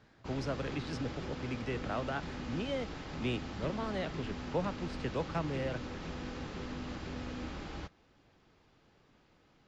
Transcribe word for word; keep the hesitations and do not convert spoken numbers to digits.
uzavreli, že sme pochopili, kde je pravda. Nie, my normálne akože Boha puste do kamier,